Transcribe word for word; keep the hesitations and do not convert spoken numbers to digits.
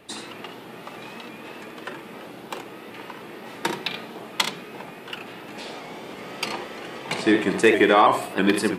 So you can take it off, and it's important